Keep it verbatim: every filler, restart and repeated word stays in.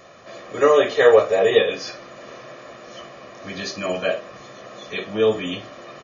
We don't really care what that is. We just know that it will be